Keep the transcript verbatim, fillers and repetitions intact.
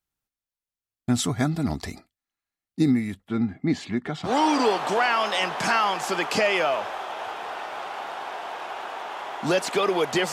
Men så händer någonting. I myten misslyckas han. Brutal ground and pound for the K O. Let's go to a different